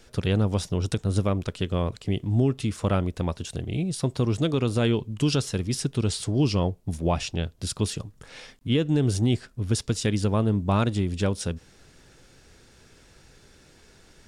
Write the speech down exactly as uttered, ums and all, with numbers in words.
które ja na własny użytek nazywam takiego, takimi multiforami tematycznymi. Są to różnego rodzaju duże serwisy, które służą właśnie dyskusjom. Jednym z nich wyspecjalizowanym bardziej w działce